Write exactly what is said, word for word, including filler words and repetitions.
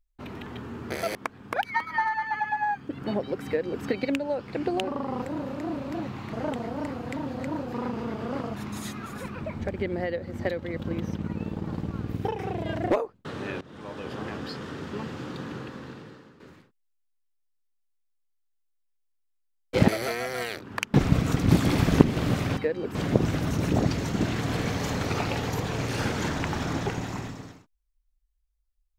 Oh, it looks good, looks good. Get him to look, get him to look. Try to get him head, his head over here, please. Whoa! Yeah, all those ramps. Yeah. Good, looks good.